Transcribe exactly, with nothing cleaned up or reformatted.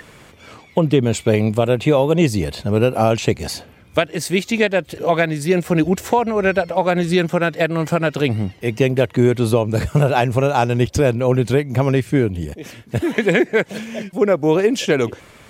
Und dementsprechend war das hier organisiert, damit das alles schick ist. Was ist wichtiger, das Organisieren von den Utforden oder das Organisieren von das Erden und von das Trinken? Ich denke, das gehört zusammen. Da kann das einen von den anderen nicht trennen. Ohne Trinken kann man nicht führen hier. Wunderbare Instellung.